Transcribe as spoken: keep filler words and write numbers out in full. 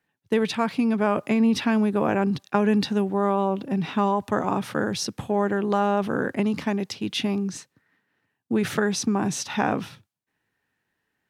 They were talking about anytime we go out on, out into the world and help or offer support or love or any kind of teachings, we first must have